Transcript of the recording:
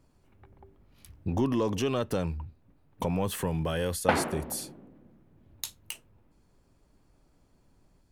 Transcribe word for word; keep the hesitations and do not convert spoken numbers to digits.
Goodluck Jonathan comot from Bayelsa State.